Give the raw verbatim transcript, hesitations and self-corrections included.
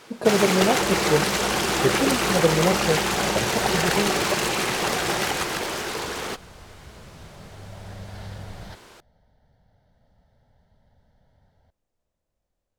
Es que no terminaste, pues. ¿Qué tienes que no terminaste?